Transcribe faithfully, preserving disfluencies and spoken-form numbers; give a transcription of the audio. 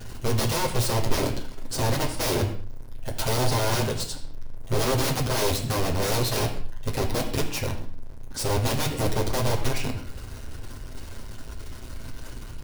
Your behaviour so bad, so I don't feel. At times I hardest. You already have the guys know it well, so a complete picture. So maybe a total oppression.